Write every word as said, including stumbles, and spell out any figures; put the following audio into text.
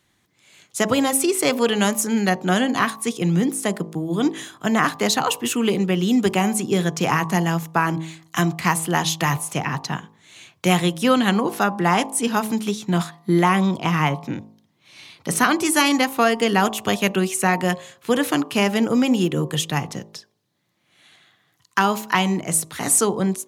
Sabrina Ceesay wurde neunzehnhundertneunundachtzig in Münster geboren und nach der Schauspielschule in Berlin begann sie ihre Theaterlaufbahn am Kasseler Staatstheater. Der Region Hannover bleibt sie hoffentlich noch lang erhalten. Das Sounddesign der Folge Lautsprecherdurchsage wurde von Kevin Omeniedo gestaltet. Auf einen Espresso und